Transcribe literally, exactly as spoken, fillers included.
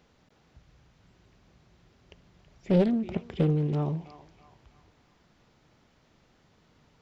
фильм про криминал